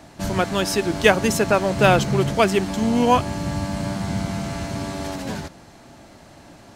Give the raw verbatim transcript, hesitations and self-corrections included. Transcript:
Il faut maintenant essayer de garder cet avantage pour le troisième tour.